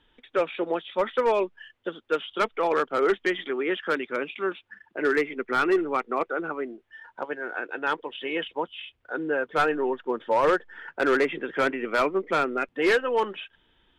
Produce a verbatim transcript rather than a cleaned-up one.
not so much. First of all, they've, they've stripped all our powers basically away as county councillors in relation to planning and whatnot, and having having an, an ample say as much in the planning roles going forward in relation to the county development plan. That they are the ones